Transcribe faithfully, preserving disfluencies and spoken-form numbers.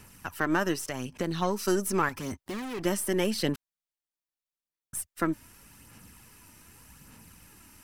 For Mother's Day, then Whole Foods Market. They're your destination from